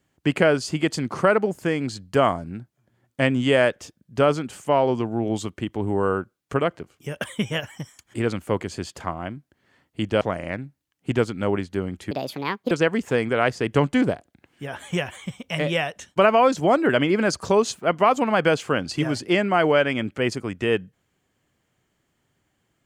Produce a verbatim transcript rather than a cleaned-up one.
because he gets incredible things done and yet doesn't follow the rules of people who are productive. Yeah, yeah. He doesn't focus his time. He doesn't plan. He doesn't know what he's doing two days from now. He does everything that I say, don't do that. Yeah, yeah, and, and yet. But I've always wondered, I mean, even as close, Rod's one of my best friends. He yeah. was in my wedding and basically did